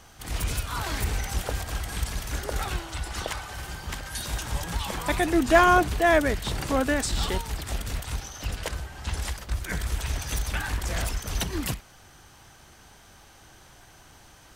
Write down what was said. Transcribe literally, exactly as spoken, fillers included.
I can do down damage for this shit.